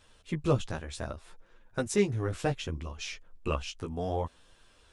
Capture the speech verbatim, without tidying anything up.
She blushed at herself, and seeing her reflection blush, blushed the more.